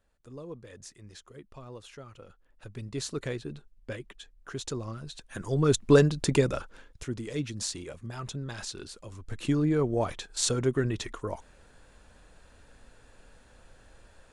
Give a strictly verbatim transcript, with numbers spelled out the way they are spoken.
The lower beds in this great pile of strata have been dislocated, baked, crystallized, and almost blended together through the agency of mountain masses of a peculiar white soda granitic rock.